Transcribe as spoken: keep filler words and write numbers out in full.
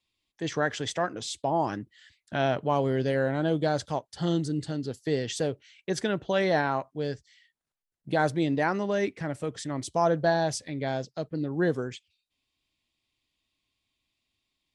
fish were actually starting to spawn uh, while we were there. And I know guys caught tons and tons of fish. So it's going to play out with guys being down the lake, kind of focusing on spotted bass, and guys up in the rivers.